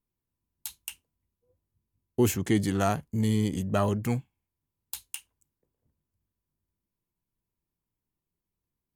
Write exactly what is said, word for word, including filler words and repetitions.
Oṣù kejìlá ni ìgbà ọdún.